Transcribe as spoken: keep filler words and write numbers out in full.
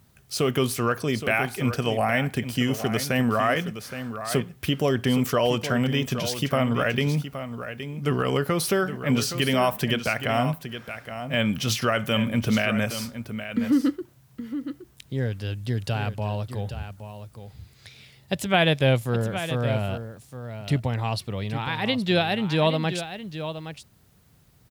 So it goes directly so back goes directly into the line to queue for the same ride. For the same ride. So people are doomed so for all eternity to just keep on riding, keep on riding the roller coaster the roller and just getting off to get back on, to get back on, and just drive them into madness. Drive them into madness. You're a, you're diabolical. You're diabolical. That's about it though for for, it, though, uh, for, for uh, Two Point Hospital. You know, I, I didn't do I didn't do all that much. I didn't do all that much.